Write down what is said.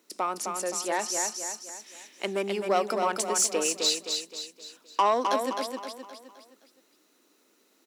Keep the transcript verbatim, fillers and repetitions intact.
responds and says yes, yes. And then you and then welcome, you welcome onto the stage, stage all, all of the, of the